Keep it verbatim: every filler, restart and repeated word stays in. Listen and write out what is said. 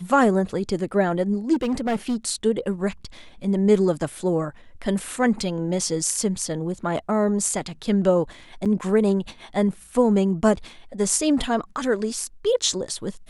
violently to the ground and, leaping to my feet, stood erect in the middle of the floor, confronting Missus Simpson with my arms set akimbo and grinning and foaming, but at the same time utterly speechless with